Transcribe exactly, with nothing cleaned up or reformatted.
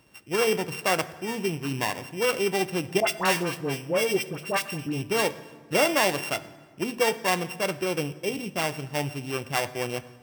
We're able to start approving remodels. We're able to get out of the way of construction being built. Then all of a sudden, we go from, instead of building eighty thousand homes a year in California,